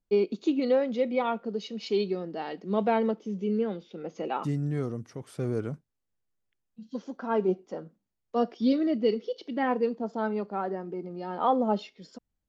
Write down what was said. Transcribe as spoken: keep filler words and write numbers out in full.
Eee, iki gün önce bir arkadaşım şeyi gönderdi. Mabel Matiz dinliyor musun mesela? Dinliyorum, çok severim. Yusuf'u kaybettim. Bak yemin ederim hiçbir derdim tasam yok Adem benim yani. Allah'a şükür.